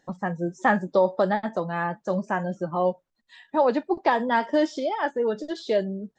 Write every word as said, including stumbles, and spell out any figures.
三十三十多分那种啊，中三的时候，然后我就不敢拿科学啊，所以我就选